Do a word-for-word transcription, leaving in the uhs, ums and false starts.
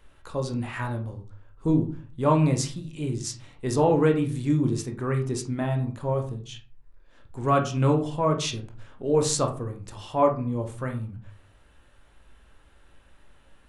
cousin Hannibal, who, young as he is, is already viewed as the greatest man in Carthage. Grudge no hardship or suffering to harden your frame,